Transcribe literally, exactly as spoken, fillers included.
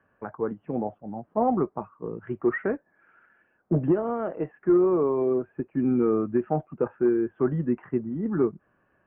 la coalition dans son ensemble, par euh, ricochet, ou bien est-ce que euh, c'est une défense tout à fait solide et crédible